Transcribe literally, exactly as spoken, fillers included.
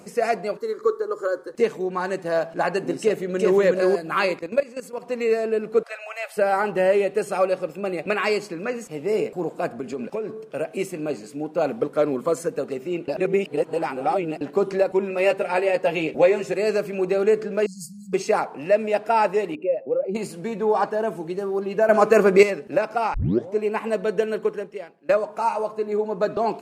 يساعدني وقت اللي الكتله الاخرى تاخذ معناتها العدد الكافي من النواب نعيط للمجلس، وقت اللي الكتله المنافسه عندها هي تسعه والاخر ثمانيه ما نعيطش للمجلس. هذا خروقات بالجمله. قلت رئيس المجلس مطالب بالقانون الفصل ستة وثلاثين لعن العين الكتله كل ما يطرأ عليها تغيير وينشر هذا في مداولات المجلس بالشعب. لم يقع ذلك، والرئيس بيدو اعترفوا كده والاداره معترفه بهذا. لا قاع وقت اللي نحن بدلنا الكتله نتاعنا، لا وقع وقت اللي هما بدونك